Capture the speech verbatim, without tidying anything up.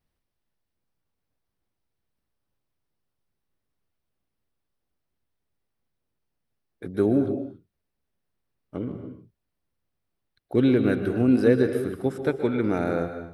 الدهون. مم. كل ما الدهون زادت في الكفتة كل ما